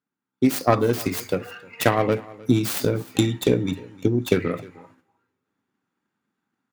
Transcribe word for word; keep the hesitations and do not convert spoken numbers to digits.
His other sister, Charlotte, is a teacher with two children.